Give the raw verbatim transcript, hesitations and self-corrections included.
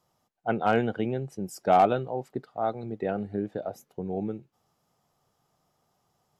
An allen Ringen sind Skalen aufgetragen, mit deren Hilfe Astronomen